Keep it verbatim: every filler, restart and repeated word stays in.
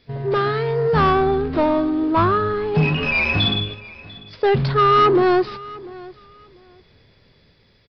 My love alive, Sir Thomas